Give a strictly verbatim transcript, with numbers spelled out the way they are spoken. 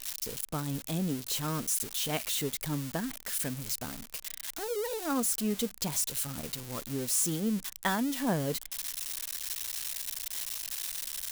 If by any chance the cheque should come back from his bank, I may ask you to testify to what you have seen and heard